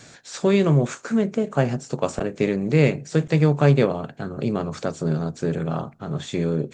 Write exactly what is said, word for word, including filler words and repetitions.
そういうのも含めて開発とかされてるんで、そういった業界では、あの、今のふたつのようなツールが、あの、主